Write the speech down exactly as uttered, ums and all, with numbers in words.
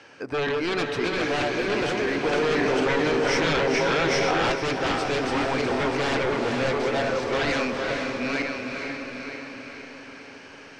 their unity in that ministry, whether you're a local church. I think these things we need to look at over the next three